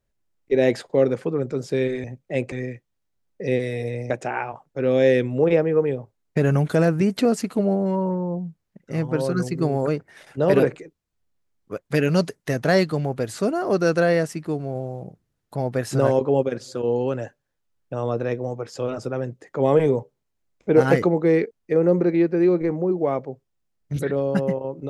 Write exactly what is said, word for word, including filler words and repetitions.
Era ex jugador de fútbol, entonces, en que, eh, cachao, pero es muy amigo mío. Pero nunca le has dicho así como en No, persona, así como, nunca. oye, No, pero pero, es que, pero no te, te atrae como persona o te atrae así como, como personaje. no como persona. No, me atrae como persona solamente, como amigo. Pero es Ay, como que es un hombre que yo te digo que es muy guapo, pero